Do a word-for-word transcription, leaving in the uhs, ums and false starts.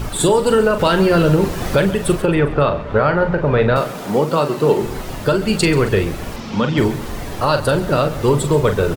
సోదరుల పానీయాలను కంటి చుక్కల యొక్క ప్రాణాంతకమైన మోతాదుతో కల్తీ చేయబడ్డాయి మరియు ఆ జంట దోచుకోబడ్డారు.